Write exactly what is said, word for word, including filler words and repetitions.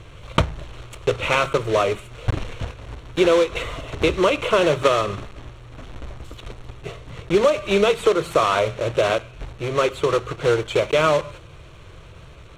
the path of life, you know, it it might kind of um, you might you might sort of sigh at that. You might sort of prepare to check out.